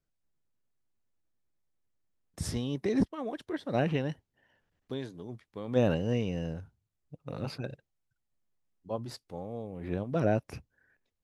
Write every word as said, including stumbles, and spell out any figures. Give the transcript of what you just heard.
Sim, tem- eles põem um monte de personagem, né? Põe Snoopy, põe Homem-Aranha. Nossa, Bob Esponja, é um barato.